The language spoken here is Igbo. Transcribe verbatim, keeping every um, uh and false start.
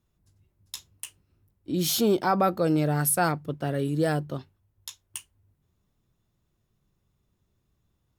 Isii agbakọnyere asaa pụtara iri atọ.